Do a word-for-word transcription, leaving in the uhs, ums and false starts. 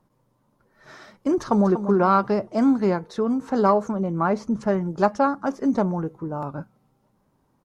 Intramolekulare N-Reaktionen verlaufen in den meisten Fällen glatter als intermolekulare.